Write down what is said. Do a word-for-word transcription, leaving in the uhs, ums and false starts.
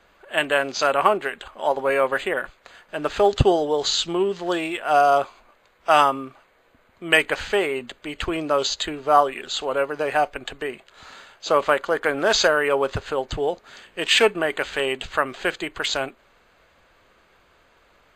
and ends at one hundred all the way over here. And the fill tool will smoothly uh, um, make a fade between those two values, whatever they happen to be. So if I click in this area with the fill tool, it should make a fade from fifty percent